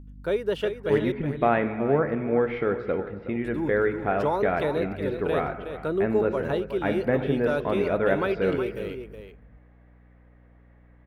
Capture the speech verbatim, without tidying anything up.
कई दशक where पहले you can buy more and more shirts that will continue to bury Kyle John Scott in Kenneth his garage. कनु And को पढ़ाई listen, के लिए I've mentioned America this on के the other M I T ले episodes. गए